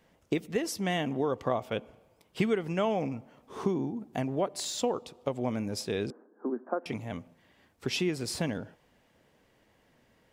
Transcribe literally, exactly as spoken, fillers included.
If this man were a prophet, he would have known who and what sort of woman this is who is touching him, for she is a sinner."